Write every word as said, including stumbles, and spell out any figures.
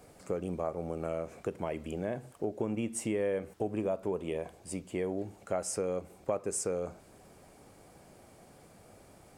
limba română cât mai bine. O condiție obligatorie, zic eu, ca să poate să